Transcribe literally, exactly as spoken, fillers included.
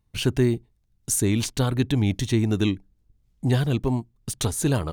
ഈ വർഷത്തെ sales target meet ചെയ്യുന്നതിൽ ഞാൻ അൽപ്പം സ്ട്രെസ്സിലാണ്.